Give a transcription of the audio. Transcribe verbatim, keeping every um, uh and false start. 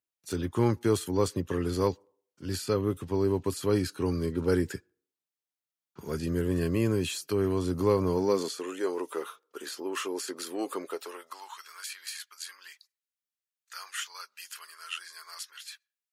Целиком пес в лаз не пролезал. Лиса выкопала его под свои скромные габариты. Владимир Вениаминович, стоя возле главного лаза с ружьем в руках, прислушивался к звукам, которые глухо доносились из-под земли. Там шла битва не на жизнь, а на смерть.